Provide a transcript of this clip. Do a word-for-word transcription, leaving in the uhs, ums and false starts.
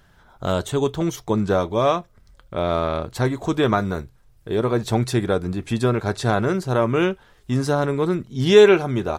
아, 최고 통수권자가 아, 자기 코드에 맞는 여러 가지 정책이라든지 비전을 같이 하는 사람을 인사하는 것은 이해를 합니다.